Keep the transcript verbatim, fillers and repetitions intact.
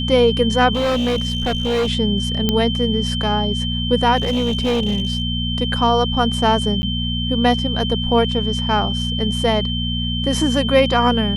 day Genzaburô made his preparations and went in disguise, without any retainers, to call upon Sazan, who met him at the porch of his house, and said, "This is a great honor.